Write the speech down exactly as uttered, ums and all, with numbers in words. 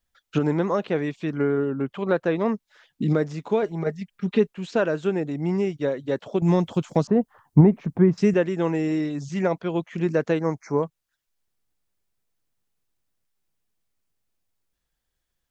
J'en ai même un qui avait fait le, le tour de la Thaïlande. Il m'a dit quoi? Il m'a dit que Phuket, tout ça, la zone, elle est minée. Il y a, il y a trop de monde, trop de Français. Mais tu peux essayer d'aller dans les îles un peu reculées de la Thaïlande, tu vois.